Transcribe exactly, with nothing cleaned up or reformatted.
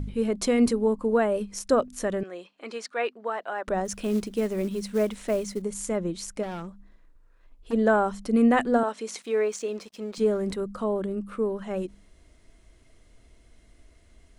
who had turned to walk away, stopped suddenly, and his great white eyebrows came together in his red face with a savage scowl. He laughed, and in that laugh his fury seemed to congeal into a cold and cruel hate.